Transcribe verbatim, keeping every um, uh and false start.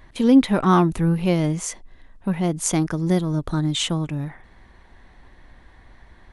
She linked her arm through his. Her head sank a little upon his shoulder.